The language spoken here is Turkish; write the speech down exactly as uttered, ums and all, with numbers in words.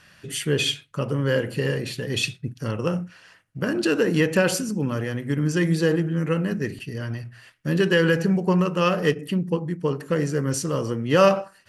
yetmiş beş kadın ve erkeğe işte eşit miktarda. Bence de yetersiz bunlar. Yani günümüzde yüz elli bin lira nedir ki? Yani bence devletin bu konuda daha etkin bir politika izlemesi lazım. Ya